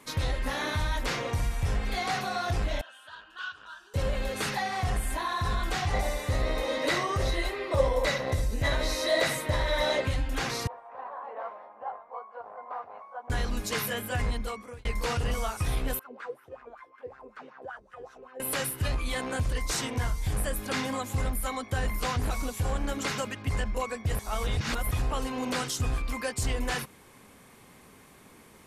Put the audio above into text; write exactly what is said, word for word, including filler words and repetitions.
Najluđe zezanje, dobro je gorila. Ja sam sestre, jedna trećina. Sestra Mila, furam samo taj zon. Hak na fon, ne možeš dobit, pitaj Boga gdje. Ali nas palim u noćnu, drugačije ne